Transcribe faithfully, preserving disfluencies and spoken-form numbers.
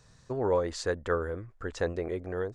Gilroy, said Durham, pretending ignorance.